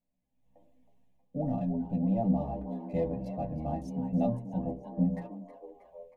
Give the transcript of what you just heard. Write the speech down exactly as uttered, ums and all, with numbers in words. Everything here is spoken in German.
Ohne einen Primärmarkt gäbe es bei den meisten Finanzprodukten